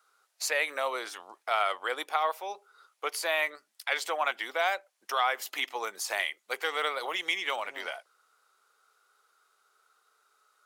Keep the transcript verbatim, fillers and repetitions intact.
saying no is uh, really powerful, but saying, I just don't want to do that, drives people insane. Like, they're literally like, what do you mean you don't want to do that?